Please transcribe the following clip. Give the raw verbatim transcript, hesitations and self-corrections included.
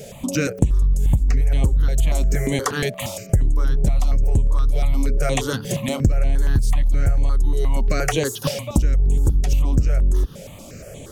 Джет. Меня укачает и мехает. Пью по этажам, в полуподвальном этаже. Небо роняет снег, но я могу его поджечь. Джет, ушел джет.